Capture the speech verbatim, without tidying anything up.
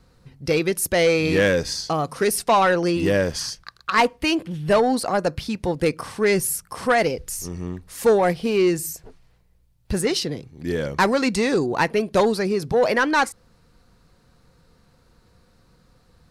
David Spade. Yes. Uh, Chris Farley. Yes. I think those are the people that Chris credits mm-hmm. for his positioning. Yeah. I really do. I think those are his boys. And I'm not